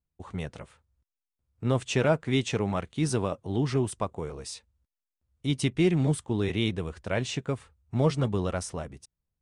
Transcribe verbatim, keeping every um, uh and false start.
метров. Но вчера к вечеру Маркизова лужа успокоилась. И теперь мускулы рейдовых тральщиков можно было расслабить.